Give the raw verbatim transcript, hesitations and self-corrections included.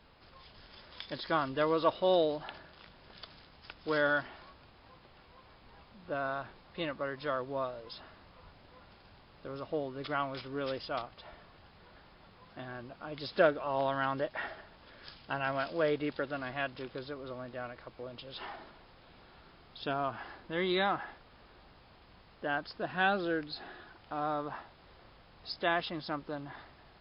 It's gone. There was a hole where the peanut butter jar was. There was a hole. The ground was really soft. And I just dug all around it. And I went way deeper than I had to because it was only down a couple inches. So, there you go. That's the hazards of stashing something